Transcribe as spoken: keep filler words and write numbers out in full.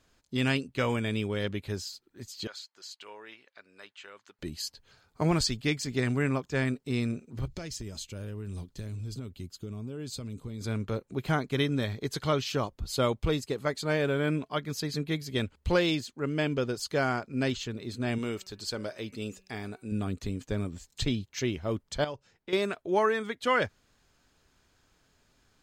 You ain't going anywhere because it's just the story and nature of the beast. I want to see gigs again. We're in lockdown in basically Australia. We're in lockdown. There's no gigs going on. There is some in Queensland, but we can't get in there. It's a closed shop. So please get vaccinated and then I can see some gigs again. Please remember that Ska Nation is now moved to December eighteenth and nineteenth down at the Tea Tree Hotel in Warrior, Victoria.